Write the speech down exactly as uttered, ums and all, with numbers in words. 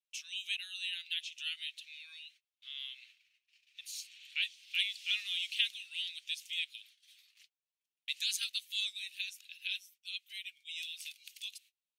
drove it earlier. I'm actually driving it tomorrow. Um, it's, I, I, I don't know, you can't go wrong with this vehicle. It does have the fog light, it has, it has the upgraded wheels, it looks